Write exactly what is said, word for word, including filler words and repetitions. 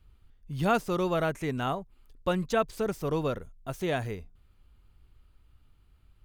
ह्या सरोवराचे नाव पंचाप्सर सरोवर असे आहे.